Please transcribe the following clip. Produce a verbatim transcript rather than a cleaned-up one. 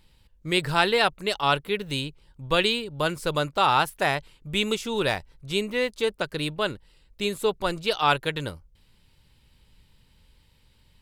मेघालय अपने ऑर्किड दी बड़ी बन्न-सबन्नता आस्तै बी मश्हूर ऐ, जिं'दे च तकरीबन तिन सौ पंजी ऑर्किड न।